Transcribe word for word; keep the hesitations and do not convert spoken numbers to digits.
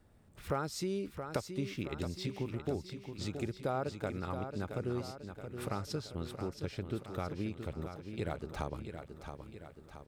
فرانسی تفتیشی agency کوٚر report زِ گرفتار کرنہٕ آمٕتۍ نفر ٲسۍ فرانسس منٛز پُر تشدد کاروٲیی کرنُک ارادٕ تھاوان۔